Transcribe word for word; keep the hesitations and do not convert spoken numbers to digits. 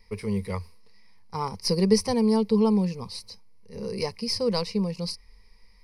Proč uniká? A co kdybyste neměl tuhle možnost? Jaký jsou další možnosti?